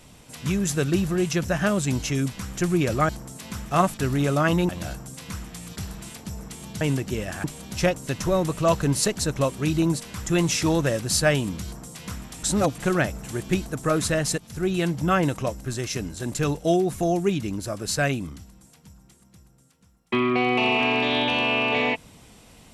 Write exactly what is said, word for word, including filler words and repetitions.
Use the leverage of the housing tube to realign. After realigning the gear, check the twelve o'clock and six o'clock readings to ensure they're the same. Correct. Repeat the process at three and nine o'clock positions until all four readings are the same.